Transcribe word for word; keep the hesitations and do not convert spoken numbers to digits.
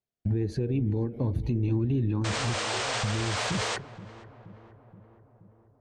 Advisory board of the newly launched Maysisk.